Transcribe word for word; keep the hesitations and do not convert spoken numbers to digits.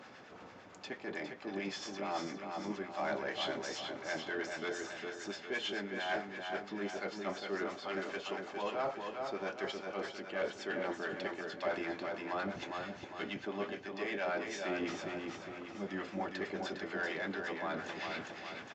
ticketing police um, moving violations, and there is this suspicion that the police have some sort of unofficial quota, so that they're supposed to get a certain number of tickets by the end of the month. But you can look at the data and see whether you have more tickets at the very end of the month.